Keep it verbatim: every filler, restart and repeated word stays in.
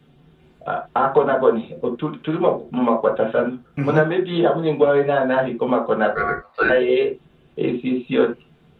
ako na ko ni o tu tu mo makwatasan muna maybe ako ning gawin na na ko makonat ay A C C